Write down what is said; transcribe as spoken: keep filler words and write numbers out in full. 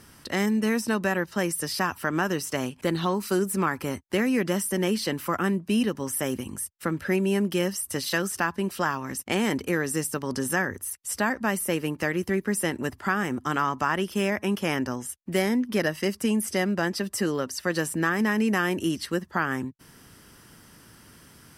And there's no better place to shop for Mother's Day than Whole Foods Market. They're your destination for unbeatable savings, from premium gifts to show-stopping flowers and irresistible desserts. Start by saving thirty-three percent with Prime on all body care and candles. Then get a fifteen-stem bunch of tulips for just nine ninety-nine each with Prime.